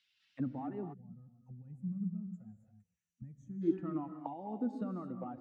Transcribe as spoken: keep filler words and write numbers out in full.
In a body of water, away from other boat traffic, make sure you turn off all other sonar devices